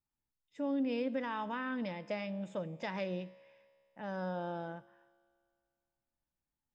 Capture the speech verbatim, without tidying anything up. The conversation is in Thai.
ช่วงนี้เวลาว่างเนี่ยแจงสนใจเอ่อ